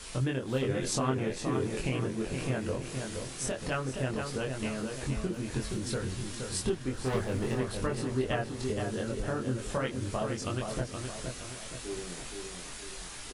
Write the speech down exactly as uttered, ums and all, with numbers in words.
A minute later, Sonia too came in with a candle, set down the candlestick, and, completely disconcerted, stood before him, inexpressibly agitated and apparently frightened by his unexpected.